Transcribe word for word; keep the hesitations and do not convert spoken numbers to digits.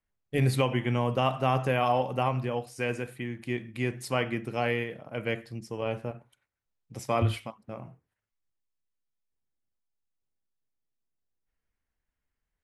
Ines Lobby, genau. Da, da hat er auch, da haben die auch sehr, sehr viel G, G zwei, G drei erweckt und so weiter. Das war alles spannend, ja.